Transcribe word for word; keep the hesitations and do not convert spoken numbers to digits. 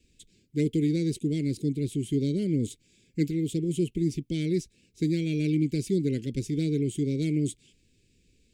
de autoridades cubanas contra sus ciudadanos. Entre los abusos principales señala la limitación de la capacidad de los ciudadanos